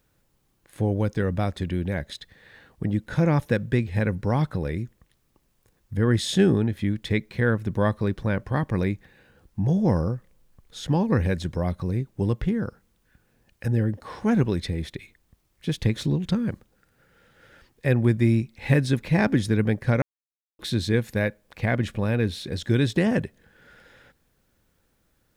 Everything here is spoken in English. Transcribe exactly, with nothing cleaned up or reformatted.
for what they're about to do next. When you cut off that big head of broccoli, very soon, if you take care of the broccoli plant properly, more smaller heads of broccoli will appear. And they're incredibly tasty. It just takes a little time. And with the heads of cabbage that have been cut off, it looks as if that cabbage plant is as good as dead.